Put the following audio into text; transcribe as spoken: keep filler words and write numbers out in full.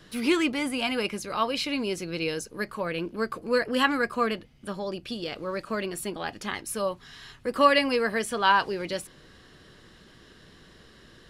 really busy anyway because we're always shooting music videos, recording. We're, we're, we haven't recorded the whole E P yet. We're recording a single at a time. So recording, we rehearse a lot. We were just